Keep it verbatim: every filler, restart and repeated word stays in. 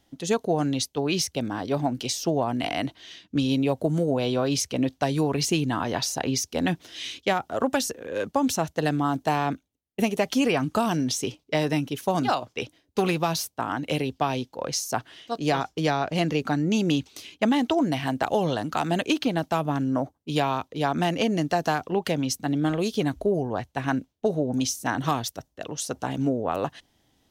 Jos joku onnistuu iskemään johonkin suoneen, mihin joku muu ei ole iskenyt tai juuri siinä ajassa iskenyt. Ja rupesi pompsahtelemaan tämä, jotenkin tämä kirjan kansi ja jotenkin fontti. Joo. Tuli vastaan eri paikoissa ja, ja Henrikan nimi. Ja mä en tunne häntä ollenkaan. Mä en ole ikinä tavannut ja, ja mä en ennen tätä lukemista, niin mä en ollut ikinä kuullut, että hän puhuu missään haastattelussa tai muualla.